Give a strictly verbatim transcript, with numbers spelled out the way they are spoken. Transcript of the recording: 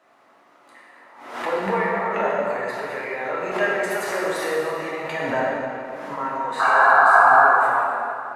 Pues bueno, las mujeres preferirán a los guitarristas, pero ustedes no tienen que andar manoseando ese micrófono.